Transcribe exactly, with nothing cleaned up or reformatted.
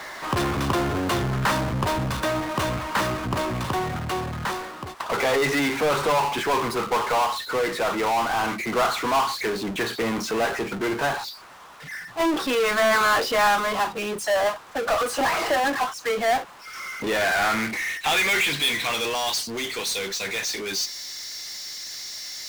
Okay, Izzy, first off, just welcome to the podcast. Great to have you on, and congrats from us because you've just been selected for Budapest. Thank you very much. Yeah, I'm really happy to have got the selection and have to be here. Yeah, um, how have the emotions been kind of the last week or so? Because I guess it was